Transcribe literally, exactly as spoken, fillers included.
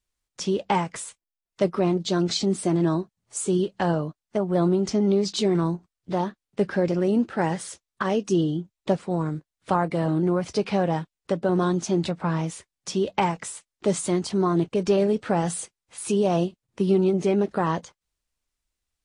T X. The Grand Junction Sentinel, C O, the Wilmington News Journal, the, the Coeur d'Alene Press, I D, the Forum, Fargo, North Dakota, the Beaumont Enterprise, T X, the Santa Monica Daily Press, C A, the Union Democrat,